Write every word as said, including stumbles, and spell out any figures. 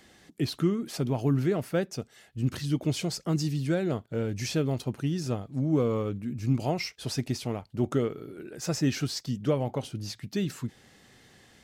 Est-ce que ça doit relever en fait d'une prise de conscience individuelle euh, du chef d'entreprise ou euh, d'une branche sur ces questions-là? Donc euh, ça, c'est des choses qui doivent encore se discuter. Il faut